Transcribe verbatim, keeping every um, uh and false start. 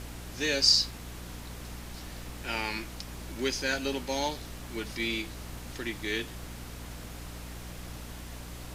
this um, with that little ball would be pretty good.